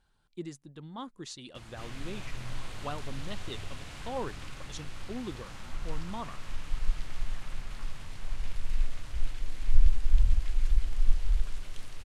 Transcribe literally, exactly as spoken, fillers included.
It is the democracy of valuation, while the method of authority is an oligarchy or monarchy.